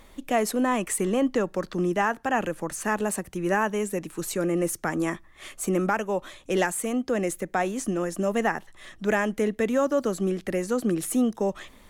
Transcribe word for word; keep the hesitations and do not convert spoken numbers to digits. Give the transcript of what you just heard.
Es una excelente oportunidad para reforzar las actividades de difusión en España. Sin embargo, el acento en este país no es novedad. Durante el periodo dos mil tres a dos mil cinco,